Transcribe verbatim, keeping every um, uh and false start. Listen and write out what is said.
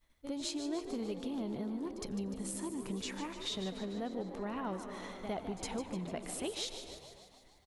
Then she lifted it again and looked at me with a sudden contraction of her level brows that betokened vexation.